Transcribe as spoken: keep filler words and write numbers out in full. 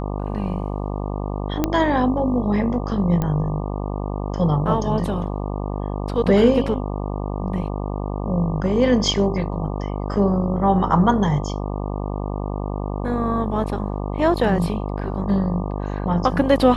네. 한 달에 한 번 보고 행복한 게 나는 더 나은 것 아, 같은데. 맞아. 저도 그게 더, 매일, 네. 어, 매일은 지옥일 것 같아. 그럼 안 만나야지. 아, 맞아. 헤어져야지, 응, 그거는. 응, 아, 맞아. 근데 저